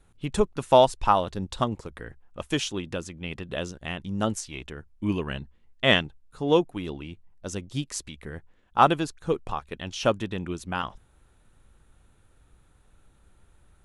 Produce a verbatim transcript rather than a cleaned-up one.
He took the false palate and tongue clicker, officially designated as an enunciator, Ulurin, and, colloquially, as a geek speaker, out of his coat pocket and shoved it into his mouth.